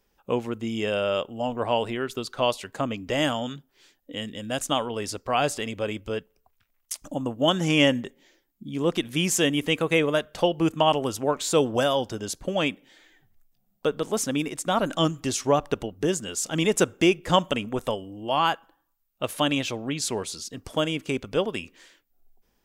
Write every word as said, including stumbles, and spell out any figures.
over the uh, longer haul here as those costs are coming down, and, and that's not really a surprise to anybody. But on the one hand, you look at Visa and you think, okay, well, that toll booth model has worked so well to this point. But but listen, I mean, it's not an undisruptible business. I mean, it's a big company with a lot of financial resources and plenty of capability.